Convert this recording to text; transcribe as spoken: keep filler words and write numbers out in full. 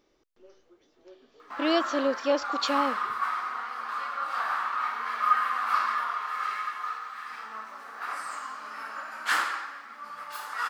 Привет, салют, я скучаю.